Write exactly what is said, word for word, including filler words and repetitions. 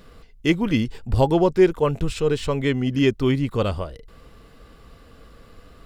এগুলি ভগবতের কণ্ঠস্বরের সঙ্গে মিলিয়ে তৈরি করা হয়।